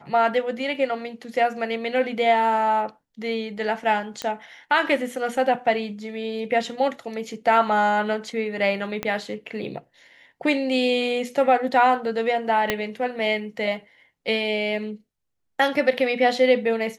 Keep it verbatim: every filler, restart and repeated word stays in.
ma devo dire che non mi entusiasma nemmeno l'idea di- della Francia, anche se sono stata a Parigi, mi piace molto come città, ma non ci vivrei, non mi piace il clima. Quindi sto valutando dove andare eventualmente, e anche perché mi piacerebbe un'esperienza